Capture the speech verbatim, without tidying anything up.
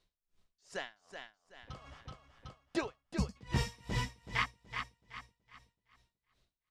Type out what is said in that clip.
Sound, sound, sound. Do it, do it.